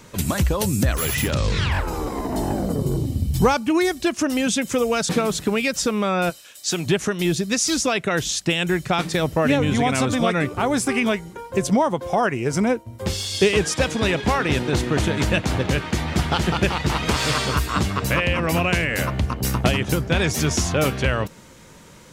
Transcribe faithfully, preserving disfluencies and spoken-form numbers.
Mike O'Mara Show. Rob, do we have different music for the West Coast? Can we get some uh, some different music? This is like our standard cocktail party yeah, music. You want and something I was wondering, like? I was thinking like it's more of a party, isn't it? It's definitely a party at this percent. Hey, everybody! How you doing? That is just so terrible.